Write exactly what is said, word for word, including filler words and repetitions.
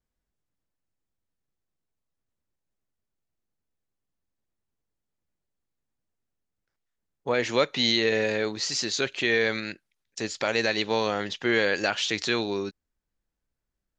Ouais, je vois. Puis euh, aussi, c'est sûr que hum, tu sais, tu parlais d'aller voir un petit peu euh, l'architecture